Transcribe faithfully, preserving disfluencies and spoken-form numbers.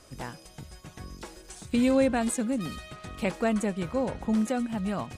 비오에이 방송은 객관적이고 공정하며